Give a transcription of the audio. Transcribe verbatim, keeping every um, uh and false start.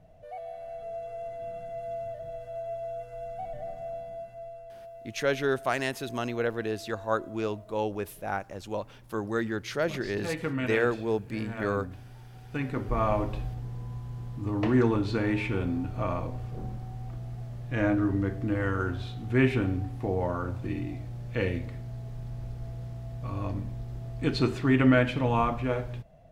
You treasure finances, money, whatever it is, your heart will go with that as well. For where your treasure Let's is, there will be your... Think about the realization of Andrew McNair's vision for the egg. Um, it's a three-dimensional object.